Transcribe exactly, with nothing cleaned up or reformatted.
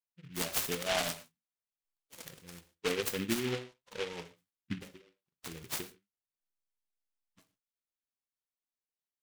ya sea eh, juegos en vivo o televisión.